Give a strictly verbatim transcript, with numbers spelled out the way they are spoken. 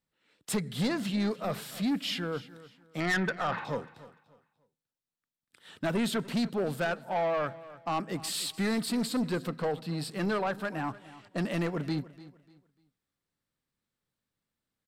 to give you a future and a hope. Now, these are people that are um, experiencing some difficulties in their life right now, and, and it would be